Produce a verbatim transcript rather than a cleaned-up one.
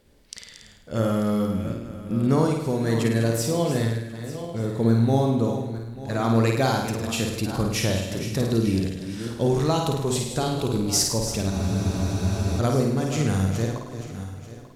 Uh, noi come generazione, uh, come mondo, eravamo legati a certi concetti, intendo dire, ho urlato così tanto che mi scoppia la... Allora voi immaginate